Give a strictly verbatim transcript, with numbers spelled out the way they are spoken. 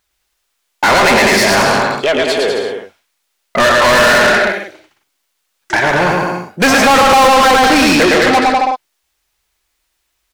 I want to get this out. Yeah, me too. Or, or, I don't know. This is not a follow my lead.